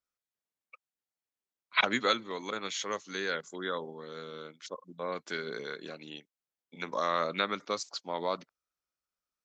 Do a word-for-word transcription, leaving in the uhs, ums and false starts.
حبيب قلبي والله أنا الشرف ليّا يا أخويا، وإن شاء الله ت يعني نبقى نعمل tasks مع بعض